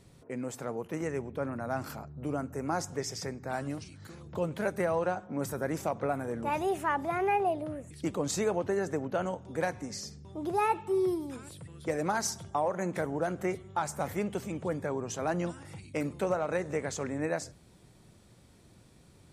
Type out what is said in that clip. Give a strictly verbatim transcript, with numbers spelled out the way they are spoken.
en nuestra botella de butano naranja durante más de sesenta años, contrate ahora nuestra tarifa plana de luz. Tarifa plana de luz. Y consiga botellas de butano gratis. ¡Gratis! Y además ahorre en carburante hasta ciento cincuenta euros al año en toda la red de gasolineras